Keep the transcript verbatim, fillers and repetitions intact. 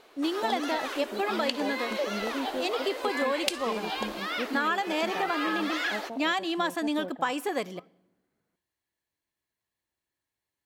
നിങ്ങൾ എന്താ എപ്പോഴും വൈകുന്നത്? എനിക്കിപ്പോ ജോലിക്ക് പോകണം. നാളെ നേരത്തെ വന്നില്ലെങ്കിൽ ഞാൻ ഈ മാസം നിങ്ങൾക്ക് പൈസ തരില്ല.